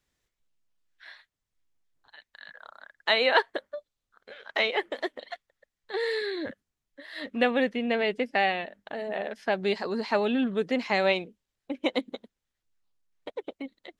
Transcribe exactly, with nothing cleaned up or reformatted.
ايوه. ايوه. ده بروتين نباتي ف آه، فبيحولوا له بروتين حيواني.